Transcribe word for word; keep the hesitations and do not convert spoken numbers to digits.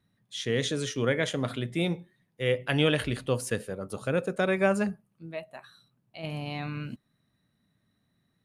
שיש איזשהו רגע שמחליטים, אני הולך לכתוב ספר. את זוכרת את הרגע הזה? בטח.